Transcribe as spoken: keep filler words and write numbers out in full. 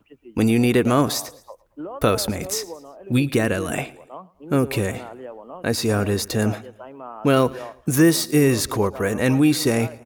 when you need it most. Postmates, we get L A. Okay, I see how it is, Tim. Well, this is corporate, and we say,